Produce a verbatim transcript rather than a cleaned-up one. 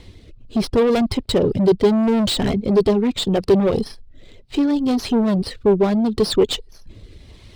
He stole on tiptoe in the dim moonshine in the direction of the noise, feeling as he went for one of the switches.